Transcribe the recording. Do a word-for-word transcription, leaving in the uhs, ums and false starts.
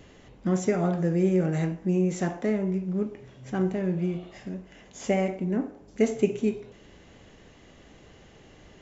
not say all the way will help me sometime will be good sometime will be sad you know just take it